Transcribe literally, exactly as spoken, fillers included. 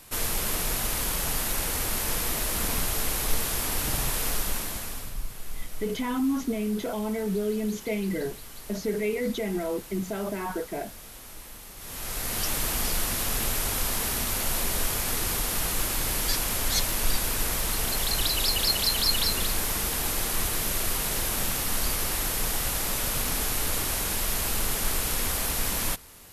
The town was named to honor William Stanger, a surveyor general in South Africa.